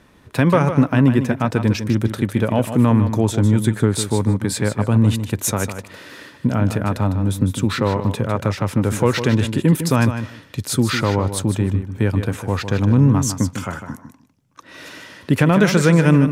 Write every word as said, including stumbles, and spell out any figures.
September hatten einige Theater den Spielbetrieb wieder aufgenommen, große Musicals wurden bisher aber nicht gezeigt. In allen Theatern müssen Zuschauer und Theaterschaffende vollständig geimpft sein, die Zuschauer zudem während der Vorstellungen Masken tragen. Die kanadische Sängerin